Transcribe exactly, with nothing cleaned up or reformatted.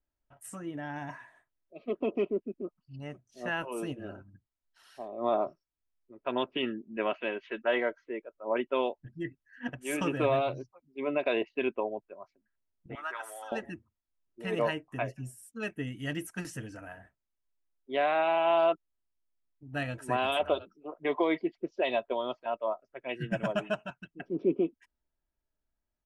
暑いな。めっちゃまあそうですね。暑いな。はい。まあ、楽しんでますね。せ大学生活は割と充そうだよね。実は自分の中でしてると思ってますね。勉強もうなんかすべて手に入いろいろ。はい。ってるし、すべてやり尽くしてるじゃない。いやー、大学生まあ、あと活は。旅行行き尽くしたいなって思いますね。あとは社会人になるまでに。